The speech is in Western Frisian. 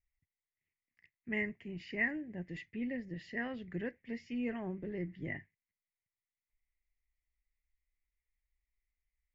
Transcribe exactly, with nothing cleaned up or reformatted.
Men kin sjen dat de spilers der sels grut pleszier oan belibje.